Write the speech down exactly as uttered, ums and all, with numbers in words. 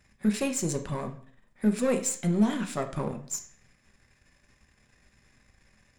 Her face is a poem. Her voice and laugh are poems.